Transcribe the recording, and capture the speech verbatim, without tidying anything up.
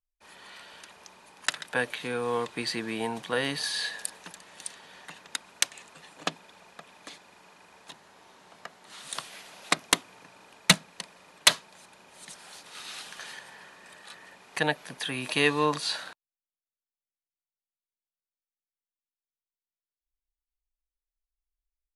Back your P C B in place. Connect the three cables.